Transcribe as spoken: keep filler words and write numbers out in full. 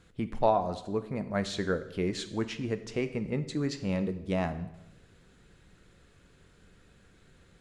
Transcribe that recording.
He paused, looking at my cigarette case, which he had taken into his hand again.